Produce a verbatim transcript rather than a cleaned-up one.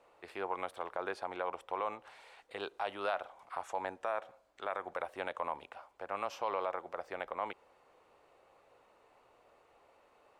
dirigido por nuestra alcaldesa Milagros Tolón, el ayudar a fomentar la recuperación económica, pero no solo la recuperación económica.